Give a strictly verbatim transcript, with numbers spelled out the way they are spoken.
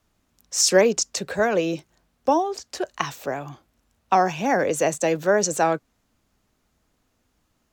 Straight to curly, bald to afro. Our hair is as diverse as our